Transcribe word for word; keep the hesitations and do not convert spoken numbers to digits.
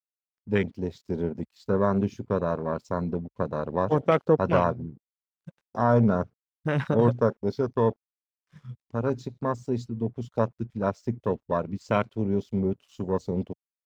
denkleştirirdik. İşte bende şu kadar var, sende bu kadar var. Ortak Hadi toplar. abi. Aynen. Ortaklaşa top. Para çıkmazsa işte dokuz katlı plastik top var. Bir sert vuruyorsun böyle Tsubasa'nın topu